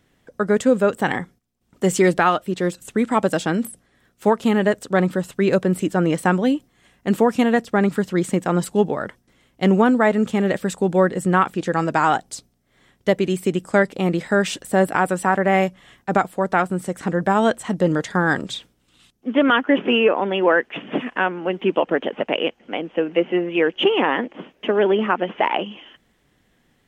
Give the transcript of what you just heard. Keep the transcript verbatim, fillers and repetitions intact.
or go to a vote center. This year's ballot features three propositions, four candidates running for three open seats on the Assembly, and four candidates running for three seats on the school board. And one write-in candidate for school board is not featured on the ballot. Deputy City Clerk Andy Hirsch says as of Saturday, about four thousand six hundred ballots had been returned. Democracy only works um, when people participate. And so this is your chance to really have a say.